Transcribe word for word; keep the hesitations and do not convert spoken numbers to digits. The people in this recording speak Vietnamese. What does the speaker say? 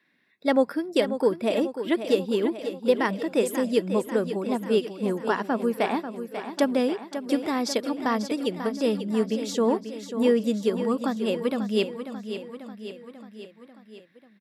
là một hướng dẫn cụ thể, rất dễ hiểu để bạn có thể xây dựng một đội ngũ làm việc hiệu quả và vui vẻ. Trong đấy, chúng ta sẽ không bàn tới những vấn đề như biến số, như gìn giữ mối quan hệ với đồng nghiệp.